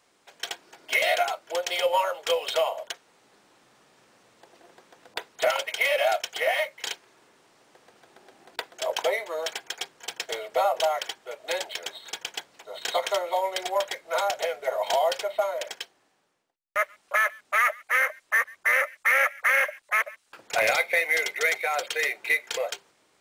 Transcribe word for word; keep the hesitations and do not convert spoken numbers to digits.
Get up when the alarm goes off. Time to get up, Jack. A beaver is about like the ninjas. The suckers only work at night and they're hard to find. Hey, I came here to drink iced tea and kick butt.